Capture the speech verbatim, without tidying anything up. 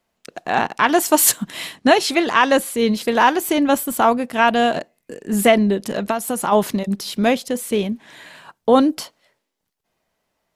äh, alles, was, ne, ich will alles sehen. Ich will alles sehen, was das Auge gerade äh, sendet, äh, was das aufnimmt. Ich möchte es sehen. Und